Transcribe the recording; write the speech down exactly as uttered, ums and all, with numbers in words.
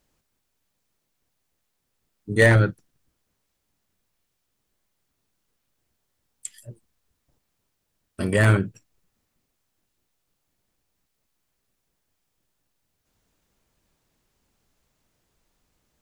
جامد. جامد.